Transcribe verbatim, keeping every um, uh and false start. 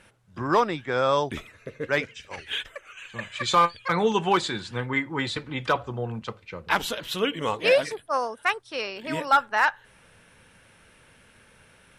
Bronny girl, Rachel. She sang all the voices, and then we, we simply dubbed them all on top of each other. Absolutely, Mark. Beautiful. Thank you. He yeah. will love that.